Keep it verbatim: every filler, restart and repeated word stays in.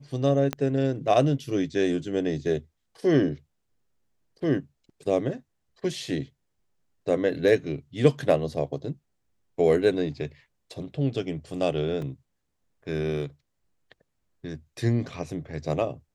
분할할 때는 나는 주로 이제 요즘에는 이제 풀, 풀, 그다음에 푸시, 그다음에 레그 이렇게 나눠서 하거든. 그 원래는 이제 전통적인 분할은 그, 그 등, 가슴, 배잖아.